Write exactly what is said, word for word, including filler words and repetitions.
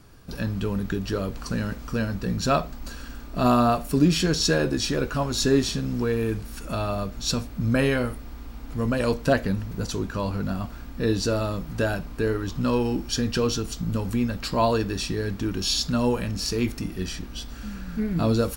and doing a good job clearing clearing things up. Uh, Felicia said that she had a conversation with uh, Mayor Romeo Tekken, that's what we call her now, is uh, that there is no Saint Joseph's Novena trolley this year due to snow and safety issues. Mm-hmm. I was at